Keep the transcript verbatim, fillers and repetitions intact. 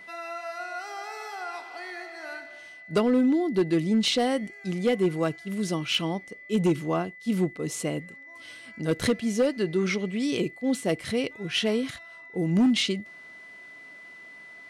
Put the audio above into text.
Dans le monde de l'Inchad, il y a des voix qui vous enchantent et des voix qui vous possèdent. Notre épisode d'aujourd'hui est consacré au cheikh, au Mounchid,